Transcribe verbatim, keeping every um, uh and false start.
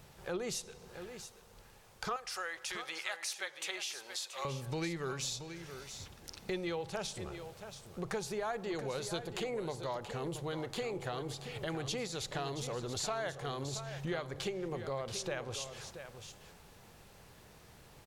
at least, at least contrary to contrary the expectations to the expectations of believers, of believers in the Old Testament. In the Old Testament. Because the idea because was the that the kingdom of God comes when the king comes, and when Jesus comes or the Messiah comes, you have the kingdom of God established.